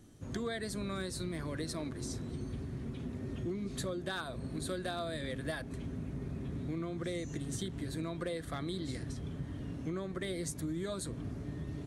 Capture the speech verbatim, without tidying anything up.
Tú eres uno de esos mejores hombres. Un soldado, un soldado de verdad. Un hombre de principios, un hombre de familias. Un hombre estudioso.